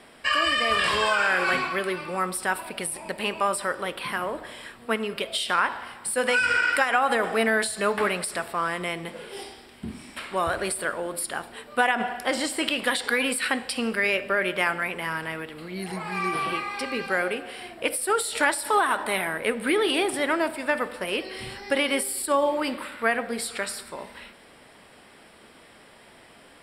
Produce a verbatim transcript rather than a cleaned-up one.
They wore like really warm stuff because the paintballs hurt like hell when you get shot. So they got all their winter snowboarding stuff on, and well, at least their old stuff. But um, I was just thinking, gosh, Grady's hunting Brody down right now, and I would really, really hate to be Brody. It's so stressful out there. It really is. I don't know if you've ever played, but it is so incredibly stressful.